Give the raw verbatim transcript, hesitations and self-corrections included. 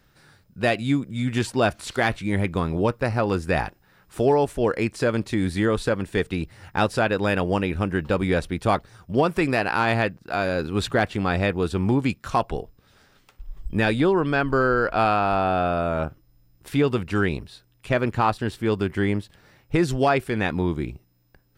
that you, you just left scratching your head going, what the hell is that? four oh four, eight seven two, oh seven five oh, outside Atlanta, one eight hundred W S B Talk. One thing that I had uh, was scratching my head was a movie Couple. Now, you'll remember uh, Field of Dreams, Kevin Costner's Field of Dreams. His wife in that movie,